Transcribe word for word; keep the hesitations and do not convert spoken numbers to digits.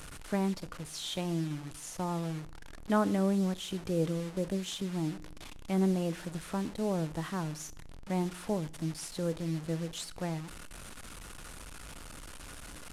frantic with shame, with sorrow, not knowing what she did or whither she went, Anna made for the front door of the house, ran forth and stood in the village square.